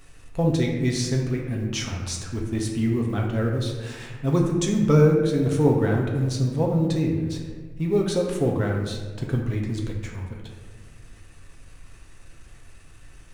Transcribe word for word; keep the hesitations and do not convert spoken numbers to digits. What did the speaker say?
Ponting is simply entranced with this view of Mount Erebus, and with the two bergs in the foreground and some volunteers, he works up foregrounds to complete his picture of it.